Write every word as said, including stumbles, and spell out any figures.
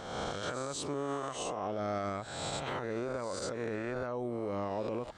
الناس راحوا على صحة جيدة وأجسام جيدة وعضلات